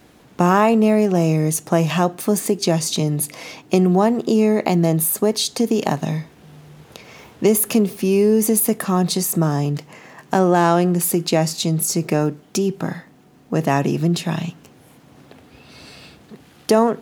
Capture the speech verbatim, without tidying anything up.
Binary layers play helpful suggestions in one ear and then switch to the other. This confuses the conscious mind, allowing the suggestions to go deeper without even trying. Don't